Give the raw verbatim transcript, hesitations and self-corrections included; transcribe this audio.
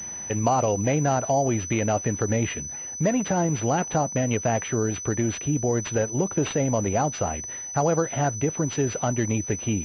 and model may not always be enough information. Many times laptop manufacturers produce keyboards that look the same on the outside, however have differences underneath the key.